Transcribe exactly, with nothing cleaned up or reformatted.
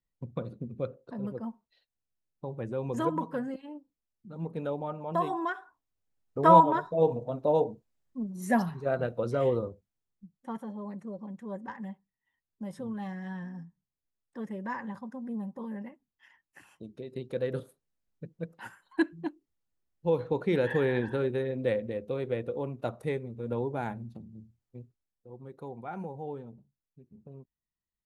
Không phải không phải Phải không mực phải, không? không phải dâu mực, Dâu rất mực cái gì? rất một cái nấu món món gì. Tôm á? Đúng rồi, Tôm á? con tôm, một con tôm. Giời. Sinh ra là có dâu rồi. Thôi thôi thôi, con thua, con thua bạn ơi. Nói chung là tôi thấy bạn là không thông minh bằng tôi rồi đấy. Thì cái thì cái đấy đâu. Thôi có khi là thôi thôi để để để tôi về tôi ôn tập thêm tôi đấu với bà, đấu mấy câu vã mồ hôi rồi.